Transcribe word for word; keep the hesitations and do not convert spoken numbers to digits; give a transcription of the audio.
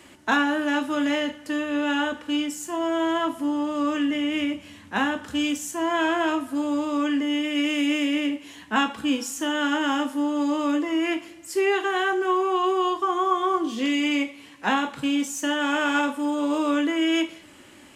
À la volette a pris sa volée, a pris sa volée, a pris sa volée sur un oranger, a pris sa volée.